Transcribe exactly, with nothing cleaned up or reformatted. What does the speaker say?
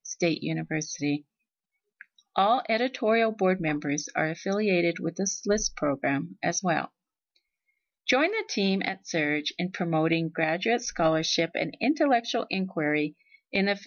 State University. All editorial board members are affiliated with the S L I S program as well. Join the team at Surge in promoting graduate scholarship and intellectual inquiry in the